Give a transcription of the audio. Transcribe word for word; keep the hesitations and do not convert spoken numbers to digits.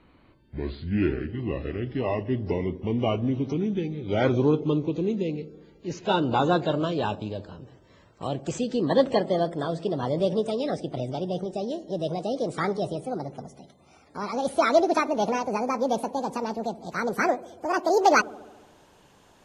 बस ये है कि जाहिर है कि आप एक दौलतमंद आदमी को तो नहीं देंगे, गैर जरूरतमंद को तो नहीं देंगे। इसका अंदाजा करना ही आप ही का काम है। और किसी की मदद करते वक्त ना उसकी नमाजें देखनी चाहिए, ना उसकी परहेजगारी देखनी चाहिए। ये देखना चाहिए कि इंसान की हैसियत से वो मदद समझते हैं। और अगर इससे आगे भी कुछ आपने देखना है तो ज्यादा आप ये देख सकते हैं कि अच्छा मैं चूंकि एक आम इंसान हूँ तो जरा करीब में